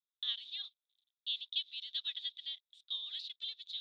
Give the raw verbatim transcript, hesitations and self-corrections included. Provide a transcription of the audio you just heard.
അറിഞ്ഞോ, എനിക്ക് ബിരുദ പഠനത്തിന് സ്കോളർഷിപ്പ് ലഭിച്ചു.